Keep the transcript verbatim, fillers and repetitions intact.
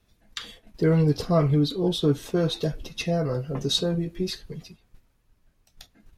During the time he was also first deputy chairman of the Soviet Peace Committee.